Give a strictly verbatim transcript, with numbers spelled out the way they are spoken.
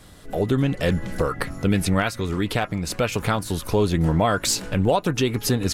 Alderman Ed Burke. The Mincing Rascals are recapping the special counsel's closing remarks, and Walter Jacobson is